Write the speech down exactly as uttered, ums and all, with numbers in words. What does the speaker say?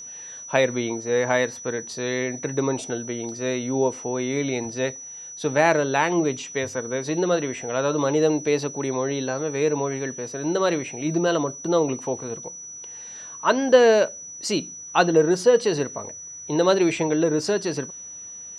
Higher beings, higher spirits, இன்டர்டிமென்ஷனல் beings, UFO, aliens, so வேறு language பேசுகிறது, so இந்த மாதிரி விஷயங்கள், அதாவது மனிதன் பேசக்கூடிய மொழி இல்லாமல் வேறு மொழிகள் பேசுகிறது, இந்த மாதிரி விஷயங்கள், இது மேலே மட்டும்தான் உங்களுக்கு ஃபோக்கஸ் இருக்கும். அந்த சி அதில் ரிசர்ச்சர்ஸ் இருப்பாங்க, இந்த மாதிரி விஷயங்களில் ரிசர்ச்சர்ஸ் இருப்பாங்க.